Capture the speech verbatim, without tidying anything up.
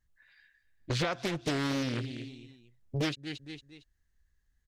Já tentei. Deixa, deixa, deixa, deixa.